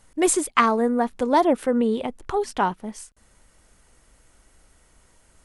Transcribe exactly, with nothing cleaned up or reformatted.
Missus Allen left the letter for me at the post office.